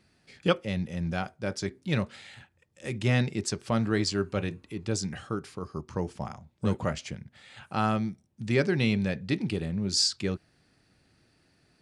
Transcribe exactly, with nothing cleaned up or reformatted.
Yep. And and that that's a, you know, again, it's a fundraiser, but it, it doesn't hurt for her profile. No right. question. Um, the other name that didn't get in was Gail.